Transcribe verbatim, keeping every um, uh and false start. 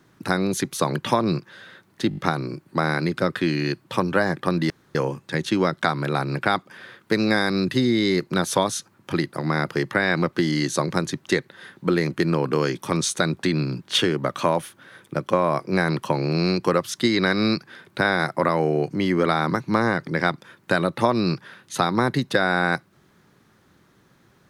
ทั้งสิบสองท่อนที่ผ่านมานี่ก็คือท่อนแรกท่อนเดียวใช้ชื่อว่ากาเมลันนะครับเป็นงานที่นาซอสผลิตออกมาเผยแพร่เมื่อปีสองพันสิบเจ็ดบรรเลงเปียโนโดยคอนสแตนตินเชอร์บาคอฟแล้วก็งานของโกดอฟสกี้นั้นถ้าเรามีเวลามากๆนะครับแต่ละท่อนสามารถที่จะ